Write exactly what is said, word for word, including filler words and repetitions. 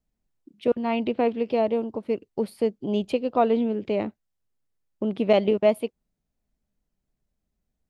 जो ninety five लेके आ रहे हैं उनको फिर उससे नीचे के कॉलेज मिलते हैं, उनकी वैल्यू वैसे।